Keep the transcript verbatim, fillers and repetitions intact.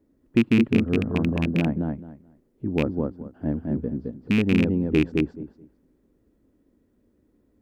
Speaking to her on that night, he was, I am convinced, committing a base